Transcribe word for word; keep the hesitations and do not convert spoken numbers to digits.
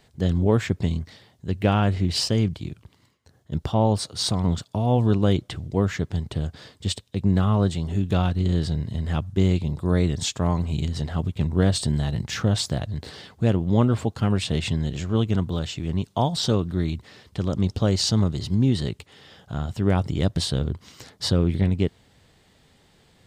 than worshiping the God who saved you. And Paul's songs all relate to worship and to just acknowledging who God is and, and how big and great and strong He is and how we can rest in that and trust that. And we had a wonderful conversation that is really going to bless you. And he also agreed to let me play some of his music uh, throughout the episode. So you're going to get